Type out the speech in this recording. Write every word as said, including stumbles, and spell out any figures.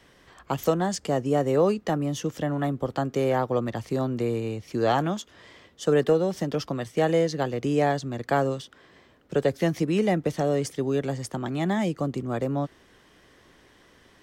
a zonas que a día de hoy también sufren una importante aglomeración de ciudadanos, sobre todo centros comerciales, galerías, mercados. Protección Civil ha empezado a distribuirlas esta mañana y continuaremos